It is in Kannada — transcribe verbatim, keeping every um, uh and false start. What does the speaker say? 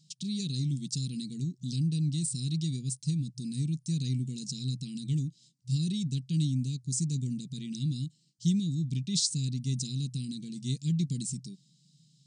ರಾಷ್ಟ್ರೀಯ ರೈಲು ವಿಚಾರಣೆಗಳು, ಲಂಡನ್ಗೆ ಸಾರಿಗೆ ವ್ಯವಸ್ಥೆ ಮತ್ತು ನೈಋತ್ಯ ರೈಲುಗಳ ಜಾಲತಾಣಗಳು ಭಾರೀ ದಟ್ಟಣೆಯಿಂದ ಕುಸಿತಗೊಂಡ ಪರಿಣಾಮ ಹಿಮವು ಬ್ರಿಟಿಷ್ ಸಾರಿಗೆ ಜಾಲತಾಣಗಳಿಗೆ ಅಡ್ಡಿಪಡಿಸಿತು.